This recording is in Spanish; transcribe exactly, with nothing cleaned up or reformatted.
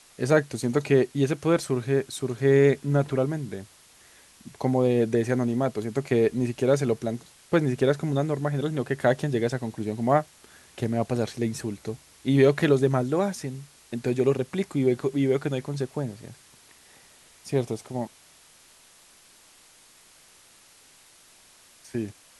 Exacto, siento que, y ese poder surge, surge naturalmente, como de, de ese anonimato. Siento que ni siquiera se lo plan, pues ni siquiera es como una norma general, sino que cada quien llega a esa conclusión como, ah, ¿qué me va a pasar si le insulto? Y veo que los demás lo hacen, entonces yo lo replico y veo, co- y veo que no hay consecuencias. Cierto, es como, sí,